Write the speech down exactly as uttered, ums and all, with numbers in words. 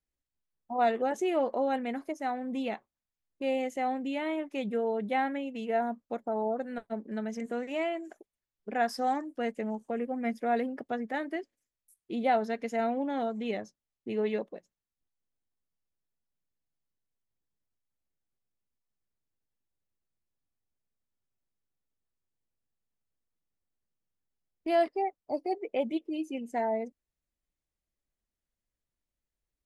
o algo así, o, o al menos que sea un día, que sea un día en el que yo llame y diga, por favor, no, no me siento bien, razón, pues tengo cólicos menstruales incapacitantes, y ya, o sea, que sean uno o dos días, digo yo, pues. Sí, es que, es que es difícil, ¿sabes?